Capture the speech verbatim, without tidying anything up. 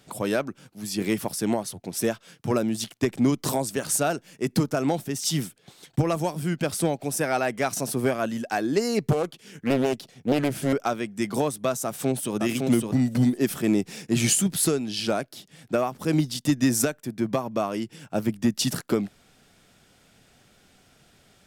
incroyable. Vous irez forcément à son concert pour la musique techno transversale et totalement festive. Pour l'avoir vu perso en concert à la gare Saint-Sauveur à Lille à l'époque, le mec met le feu avec des grosses basses à fond sur des à rythmes boum boum effrénés. Et je soupçonne Jacques d'avoir prémédité des actes de barbarie avec des titres comme